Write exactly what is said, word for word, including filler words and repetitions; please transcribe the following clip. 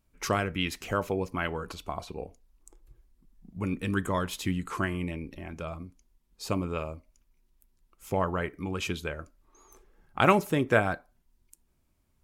try to be as careful with my words as possible when in regards to Ukraine and, and um, some of the far-right militias there. I don't think that